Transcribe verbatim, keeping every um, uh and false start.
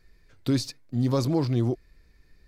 То есть невозможно его